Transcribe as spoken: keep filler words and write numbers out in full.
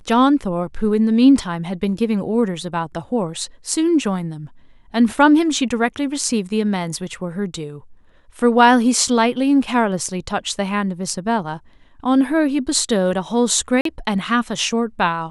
John Thorpe, who in the meantime had been giving orders about the horse, soon joined them, and from him she directly received the amends which were her due. For while he slightly and carelessly touched the hand of Isabella, on her he bestowed a whole scrape and half a short bow.